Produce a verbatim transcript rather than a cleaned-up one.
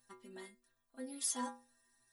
happy man on yourself